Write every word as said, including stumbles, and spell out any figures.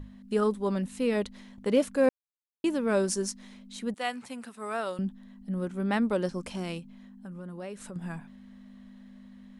The old woman feared that if Gerda would see the roses, she would then think of her own and would remember little Kay and run away from her.